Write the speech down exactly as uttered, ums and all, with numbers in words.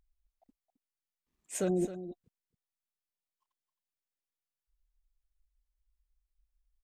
Son